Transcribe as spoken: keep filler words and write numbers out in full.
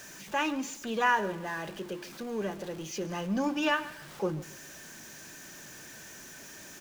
Está inspirado en la arquitectura tradicional nubia con